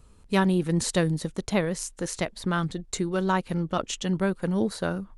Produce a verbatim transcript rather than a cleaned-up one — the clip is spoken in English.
The uneven stones of the terrace, the steps mounted to, were lichen-blotched and broken also.